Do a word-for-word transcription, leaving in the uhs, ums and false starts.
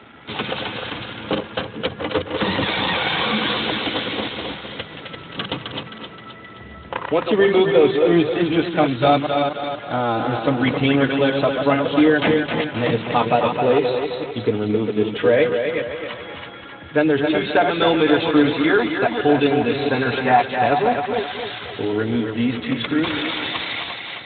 Once you remove those screws, it just comes up. Uh, there's some retainer clips up front here, and they just pop out of place. You can remove this tray. Then there's two seven millimeter screws here that hold in the center stack bezel. So we'll remove these two screws.